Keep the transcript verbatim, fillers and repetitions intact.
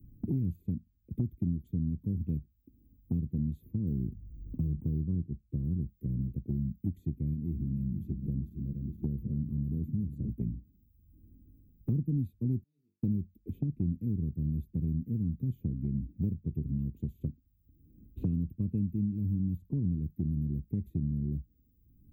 Iässä tutkimuksemme kohde Artemis Fowl alkoi vaikuttaa älykkäämältä kuin yksikään ihminen sitten Wolfgang Amadeus Mozartin. Artemis oli päättänyt shakin Euroopan mestarin Evan Khashoggin verkkoturnauksessa, saanut patentin lähemmäs kolmellekymmenelle keksinnölle